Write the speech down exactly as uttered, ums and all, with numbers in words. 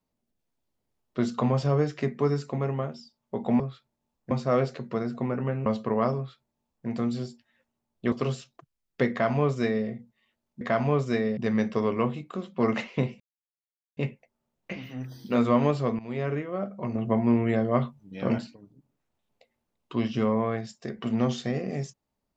Pues, ¿cómo sabes que puedes comer más? ¿O cómo cómo sabes que puedes comer menos? No has probados. Entonces, y otros pecamos de pecamos de de metodológicos porque Ujú. nos vamos o muy arriba o nos vamos muy abajo. Muy Entonces, abajo. pues yo, este, pues no sé, es